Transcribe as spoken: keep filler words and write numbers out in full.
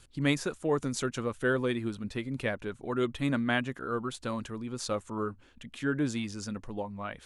He may set forth in search of a fair lady who has been taken captive, or to obtain a magic herb or stone to relieve a sufferer, to cure diseases, and to prolong life.